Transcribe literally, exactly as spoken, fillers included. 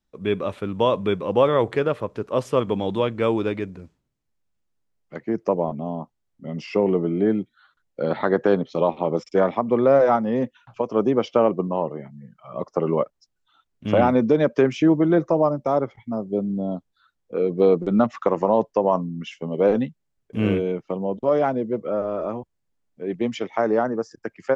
بيبقى في الب... بيبقى بره وكده، فبتتأثر بموضوع الجو ده جدا. اكيد طبعا اه. يعني الشغل بالليل آه، حاجه تاني بصراحه، بس يعني الحمد لله يعني ايه الفتره دي بشتغل بالنهار يعني اكتر الوقت. امم. فيعني الدنيا بتمشي، وبالليل طبعا انت عارف احنا بن آه، ب- بننام في كرفانات طبعا مش في مباني. امم. آه، فالموضوع يعني بيبقى اهو بيمشي الحال يعني، بس التكييفات